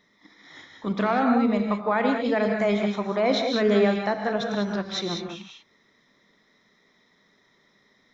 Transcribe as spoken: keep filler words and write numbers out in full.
Controla el moviment pecuari i garanteix i afavoreix la lleialtat de les transaccions.